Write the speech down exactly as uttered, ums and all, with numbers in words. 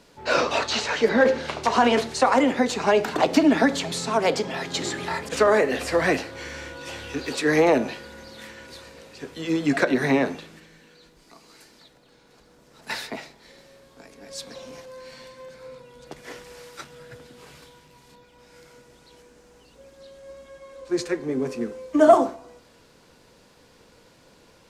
Oh, geez, are you hurt? Oh, honey, I'm sorry. I didn't hurt you, honey. I didn't hurt you. I'm sorry. I didn't hurt you, sweetheart. It's all right. It's all right. It's your hand. You, you cut your hand. That's my hand. Please take me with you. No.